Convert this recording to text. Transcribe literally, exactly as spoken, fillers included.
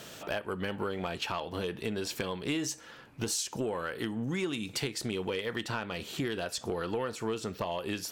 at remembering my childhood in this film is the score. It really takes me away every time I hear that score. Lawrence Rosenthal is